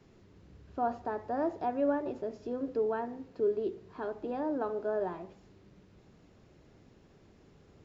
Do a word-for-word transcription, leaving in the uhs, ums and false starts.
for starters everyone is assumed to want to lead healthier longer lives